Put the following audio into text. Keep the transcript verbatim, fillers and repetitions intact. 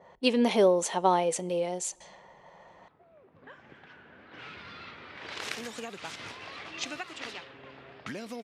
Even the hills have eyes and ears. On ne regarde pas. Je veux pas que tu regardes. L'inventaire.